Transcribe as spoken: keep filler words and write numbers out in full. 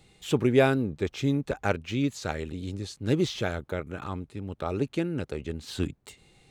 سُبرَویان دٔچھِنۍ تہٕ أرِجیٖت ساحل یِہنٛدِس نٔوِس شایع کرنہٕ آمتہِ مُطالعہٕ کٮ۪ن نتائجن سۭتۍ۔